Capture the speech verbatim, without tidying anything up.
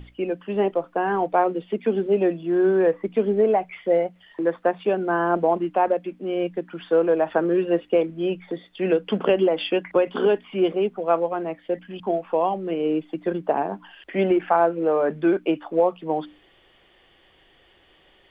ce qui est le plus important. On parle de sécuriser le lieu, sécuriser l'accès, le stationnement, bon, des tables à pique-nique, tout ça, là, la fameuse escalier qui se situe là, tout près de la chute va être retirée pour avoir un accès plus conforme et sécuritaire. Puis les phases là, deux et trois qui vont